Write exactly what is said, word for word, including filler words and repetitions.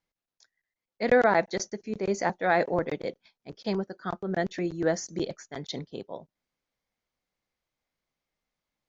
It arrived just a few days after I ordered it and came with a complimentary U S B extension cable.